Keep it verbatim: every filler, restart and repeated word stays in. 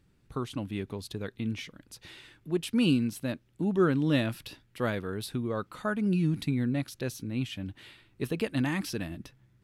personal vehicles to their insurance, which means that Uber and Lyft drivers who are carting you to your next destination, if they get in an accident,